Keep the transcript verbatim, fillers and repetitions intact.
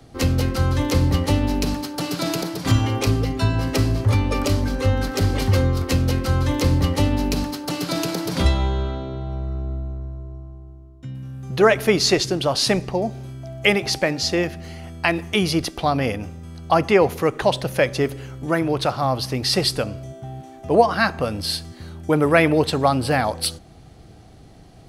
Direct feed systems are simple, inexpensive and easy to plumb in, ideal for a cost-effective rainwater harvesting system. But what happens when the rainwater runs out?